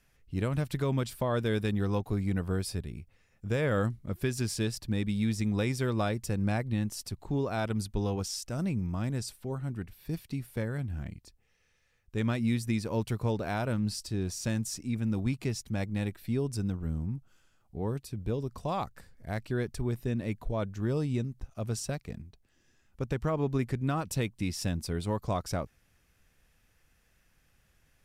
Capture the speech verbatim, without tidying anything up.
You don't have to go much farther than your local university. There, a physicist may be using laser light and magnets to cool atoms below a stunning minus four hundred fifty Fahrenheit. They might use these ultra-cold atoms to sense even the weakest magnetic fields in the room, or to build a clock accurate to within a quadrillionth of a second. But they probably could not take these sensors or clocks out.